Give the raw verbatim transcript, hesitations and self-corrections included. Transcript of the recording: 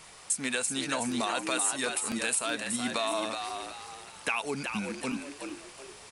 dass mir das nicht noch mal passiert und deshalb lieber da unten und